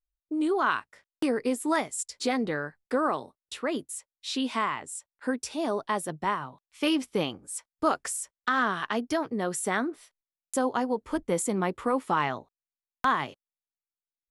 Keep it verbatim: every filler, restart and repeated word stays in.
Nuak. Here is list. Gender, girl. Traits, she has. Her tail as a bow. Fave things. Books. Ah, I don't know, Semth. So I will put this in my profile. I.